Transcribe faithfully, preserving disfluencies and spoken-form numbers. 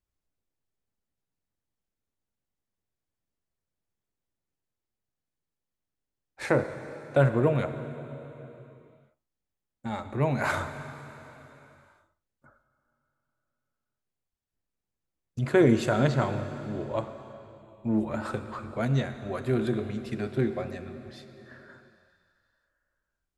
是，但是不重要啊，不重要。你可以想一想我，我很很关键，我就是这个谜题的最关键的东西。